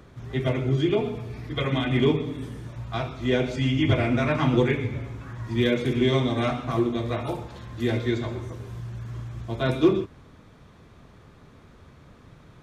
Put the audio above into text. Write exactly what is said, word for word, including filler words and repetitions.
এবার বুঝিল এবার মানিল আর জিআরসি এবার আন্ডারে কাম করে জিআরসি লিও নরা তালুকাত রাখো জিআরসি সাপোর্ট করো অর্থাৎ